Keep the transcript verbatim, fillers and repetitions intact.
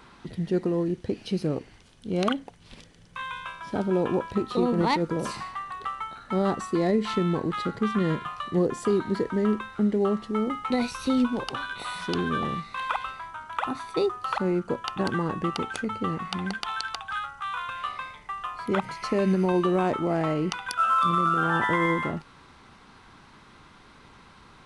You can juggle all your pictures up. Yeah? Let's have a look what picture oh, you're going to juggle up. Oh, that's the ocean what we took, isn't it? Well, let's see, was it the underwater world? The sea world. Sea world. I think. So you've got, that might be a bit tricky, that here. So you have to turn them all the right way and in the right order.